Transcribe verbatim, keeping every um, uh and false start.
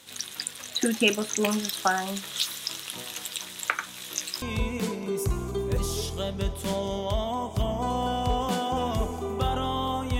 Two tablespoons is fine.